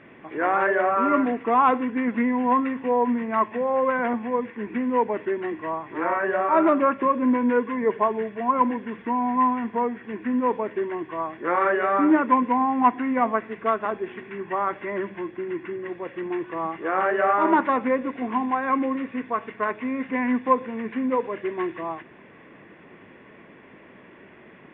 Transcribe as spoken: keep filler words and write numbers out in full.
Ja, ja. Minha mucado de vinho, homem com minha cor, é vou te ensinou pra te mancar. Ja, ja. Andando todo meu negro e eu falo bom, eu mudo o som, vou te ensinou pra te mancar. Ja, ja. Minha dondon, uma filha vai se casar, deixa que vá, quem foi que ensinou pra te mancar. Ja, ja. A mata verde com rama é Murici e passe pra aqui, quem foi que ensinou pra te mancar.